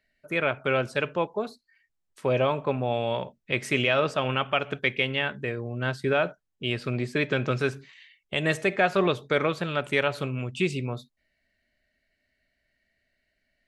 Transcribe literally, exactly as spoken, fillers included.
tierra, pero al ser pocos, fueron como exiliados a una parte pequeña de una ciudad y es un distrito. Entonces, en este caso, los perros en la tierra son muchísimos.